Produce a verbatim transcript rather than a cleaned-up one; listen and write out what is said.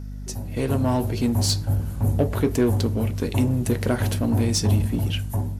helemaal begint opgetild te worden in de kracht van deze rivier.